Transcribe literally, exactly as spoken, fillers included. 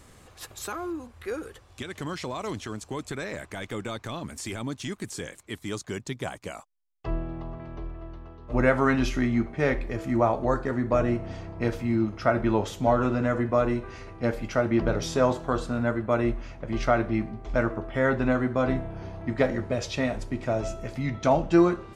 So good. Get a commercial auto insurance quote today at geico dot com and see how much you could save. It feels good to Geico. Whatever industry you pick, if you outwork everybody, if you try to be a little smarter than everybody, if you try to be a better salesperson than everybody, if you try to be better prepared than everybody, you've got your best chance, because if you don't do it,